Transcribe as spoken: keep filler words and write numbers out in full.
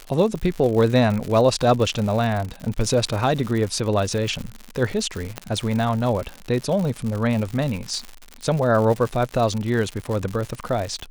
Although the people were then well established in the land and possessed a high degree of civilization, their history, as we now know it, dates only from the reign of Menes, somewhere over five thousand years before the birth of Christ.